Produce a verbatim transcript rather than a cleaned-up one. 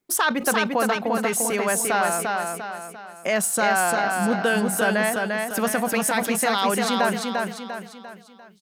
sabe também sabe quando também aconteceu, aconteceu essa, essa, essa, essa mudança, mudança, né? né? Se você for pensar que, sei lá, a origem da...